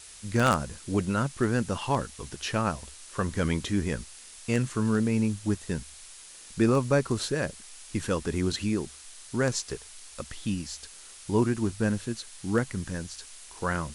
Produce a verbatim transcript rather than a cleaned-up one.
God would not prevent the heart of the child from coming to him and from remaining with him. Beloved by Cosette, he felt that he was healed, rested, appeased, loaded with benefits, recompensed, crowned.